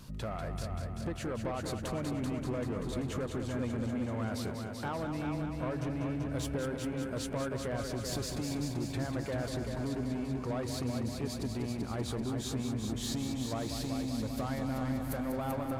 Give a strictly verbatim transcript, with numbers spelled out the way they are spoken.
Peptides. Picture a box of twenty unique Legos, each representing an amino acid. Alanine, arginine, asparagine, aspartic acid, cysteine, glutamic acid, glutamine, glycine, histidine, isoleucine, leucine, lysine, methionine, phenylalanine,